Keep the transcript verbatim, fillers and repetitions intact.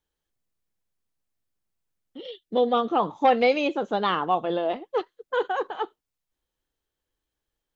มุมมองของคนไม่มีศาสนาบอกไปเลย